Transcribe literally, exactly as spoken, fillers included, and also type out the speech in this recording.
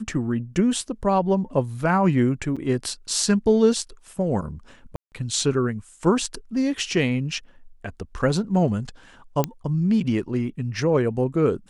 to reduce the problem of value to its simplest form by considering first the exchange, at the present moment, of immediately enjoyable goods.